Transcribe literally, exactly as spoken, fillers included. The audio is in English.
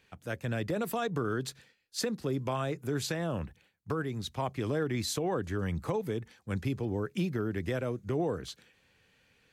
that can identify birds simply by their sound. Birding's popularity soared during COVID when people were eager to get outdoors.